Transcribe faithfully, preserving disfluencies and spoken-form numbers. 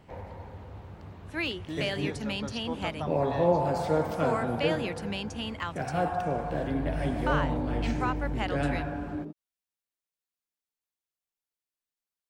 Three, failure to maintain heading. Four, failure to maintain altitude. Five, improper pedal trim.